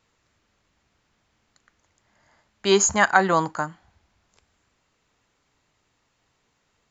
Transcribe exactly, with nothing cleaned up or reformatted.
песня аленка